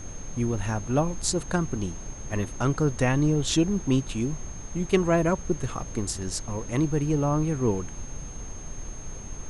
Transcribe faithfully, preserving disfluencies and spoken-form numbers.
You will have lots of company, and if Uncle Daniel shouldn't meet you, you can ride up with the Hopkinses or anybody along your road.